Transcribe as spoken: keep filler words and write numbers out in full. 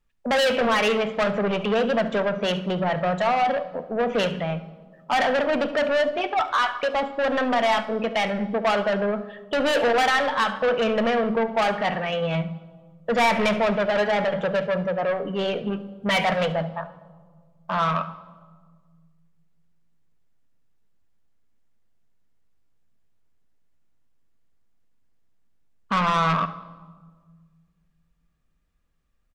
भाई ये तुम्हारी रिस्पॉन्सिबिलिटी है कि बच्चों को सेफली घर पहुंचाओ और वो सेफ रहे। और अगर कोई दिक्कत होती है तो आपके पास फोन नंबर है, आप उनके पेरेंट्स को कॉल कर दो, क्योंकि ओवरऑल आपको एंड में उनको कॉल करना ही है। तो चाहे अपने फोन से करो चाहे बच्चों के फोन से करो, ये मैटर नहीं करता। हाँ हाँ